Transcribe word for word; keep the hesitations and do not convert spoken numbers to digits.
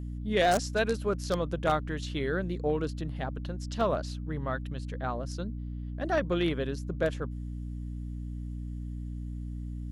"Yes, that is what some of the doctors here and the oldest inhabitants tell us," remarked Mister Allison, "and I believe it is the better